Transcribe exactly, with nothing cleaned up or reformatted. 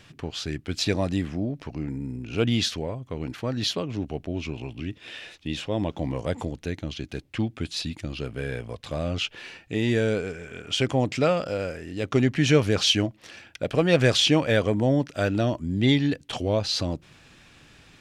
pour ces petits rendez-vous, pour une jolie histoire, encore une fois. L'histoire que je vous propose aujourd'hui, c'est une histoire moi, qu'on me racontait quand j'étais tout petit, quand j'avais votre âge. Et euh, ce conte-là, euh, il a connu plusieurs versions. La première version, elle remonte à l'an mille trois cents.